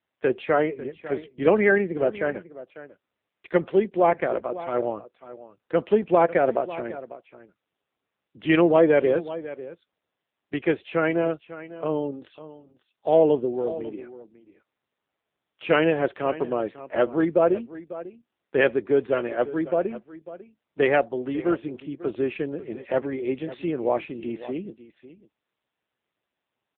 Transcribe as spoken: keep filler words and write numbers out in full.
that China, because you don't hear anything about China. Complete blackout about Taiwan. Complete blackout about China. Do you know why that is? Because China owns all of the world media. China has compromised everybody. They have the goods on everybody. They have believers in key position in every agency in Washington, D C